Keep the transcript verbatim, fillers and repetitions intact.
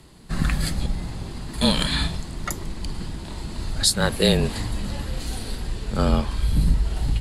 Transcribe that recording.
Pas natin. Oh.